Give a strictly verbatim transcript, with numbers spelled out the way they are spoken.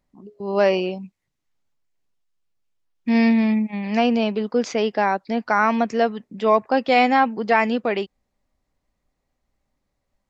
वही। हम्म हम्म हम्म, नहीं नहीं, बिल्कुल सही कहा आपने। काम मतलब जॉब का क्या है ना, अब जानी पड़ेगी।